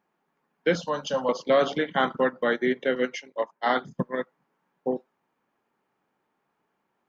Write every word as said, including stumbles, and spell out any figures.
This venture was largely hampered by the intervention of Alfred Hope.